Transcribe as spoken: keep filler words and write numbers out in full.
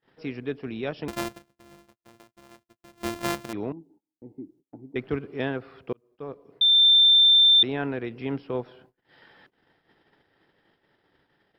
județul Iași, în arhitectură în regim soft